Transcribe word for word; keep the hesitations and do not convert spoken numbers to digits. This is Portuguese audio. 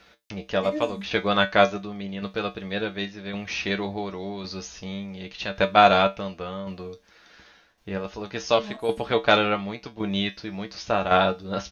E que ela falou que chegou na casa do menino pela primeira vez e veio um cheiro horroroso, assim, e que tinha até barata andando. E ela falou que só ficou Nossa. porque o cara era muito bonito e muito sarado nas